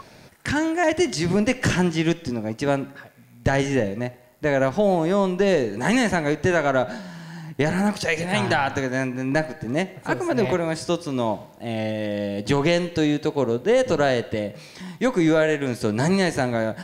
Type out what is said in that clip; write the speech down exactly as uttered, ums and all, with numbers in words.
考えて自分で感じるっていうのが一番大事だよね。だから本を読んで何々さんが言ってたからやらなくちゃいけないんだとかじゃなくてね、あくまでもこれは一つの、えー、助言というところで捉えて、よく言われるんですよ。何々さんが